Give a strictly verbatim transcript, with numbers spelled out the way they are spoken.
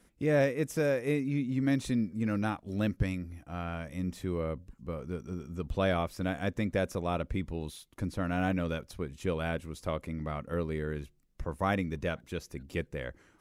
Yeah, it's a. It, you, you mentioned you know not limping uh, into a the, the the playoffs, and I, I think that's a lot of people's concern. And I know that's what Jill Adge was talking about earlier, is providing the depth just to get there.